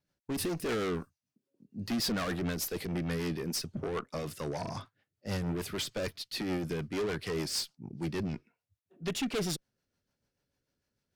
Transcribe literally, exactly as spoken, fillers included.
We think there are decent arguments that can be made in support of the law. And with respect to the Beeler case, we didn't. The two cases